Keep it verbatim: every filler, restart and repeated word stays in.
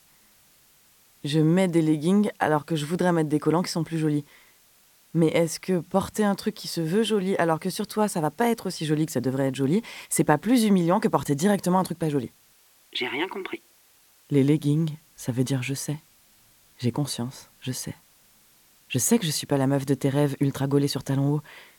Je mets des leggings alors que je voudrais mettre des collants qui sont plus jolis. Mais est-ce que porter un truc qui se veut joli alors que sur toi ça va pas être aussi joli que ça devrait être joli, c'est pas plus humiliant que porter directement un truc pas joli? J'ai rien compris. Les leggings, ça veut dire je sais. J'ai conscience, je sais. Je sais que je suis pas la meuf de tes rêves ultra gaulée sur talons hauts.